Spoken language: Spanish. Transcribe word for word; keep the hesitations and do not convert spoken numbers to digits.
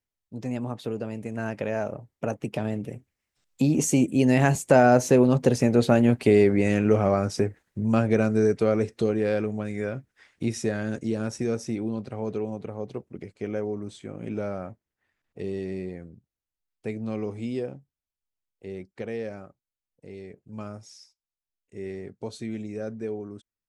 No teníamos absolutamente nada creado, prácticamente. Y sí, y no es hasta hace unos trescientos años que vienen los avances más grandes de toda la historia de la humanidad y, se han, y han sido así uno tras otro, uno tras otro, porque es que la evolución y la eh, tecnología eh, crea eh, más eh, posibilidad de evolución.